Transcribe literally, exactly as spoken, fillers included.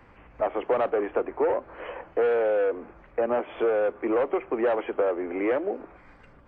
Να σας πω ένα περιστατικό. Ε, ένας ε, πιλότος που διάβασε τα βιβλία μου